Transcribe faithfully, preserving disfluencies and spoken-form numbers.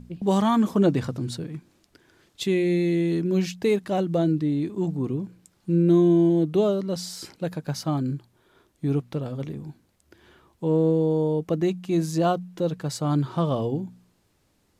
بحران خو نه دی ختم شوی چې موږ تیر کال باندې وګورو نو دولس لکه کسان یورپ ته راغلي وو او په دې کې زیاتر کسان هغه وو